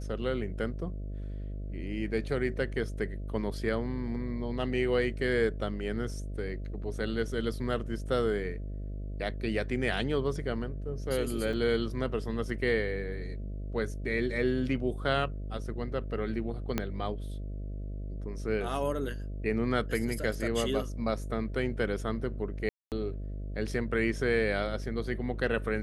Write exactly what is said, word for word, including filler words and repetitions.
hacerle el intento. Y de hecho ahorita que este conocí a un, un, un amigo ahí que también este que, pues él es él es un artista de ya que ya tiene años básicamente, o sea, sí, él, sí, sí. Él, él es una persona así que pues él, él dibuja, hace cuenta, pero él dibuja con el mouse. Entonces, ah, órale. Tiene una técnica está, está así ba- bastante interesante porque él, él siempre dice, haciendo así como que referencia